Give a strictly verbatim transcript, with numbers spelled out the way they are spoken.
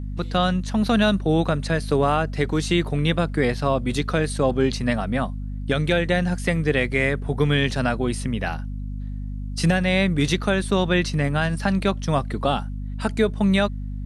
부턴 청소년 보호감찰소와 대구시 공립학교에서 뮤지컬 수업을 진행하며 연결된 학생들에게 복음을 전하고 있습니다. 지난해 뮤지컬 수업을 진행한 산격중학교가 학교 폭력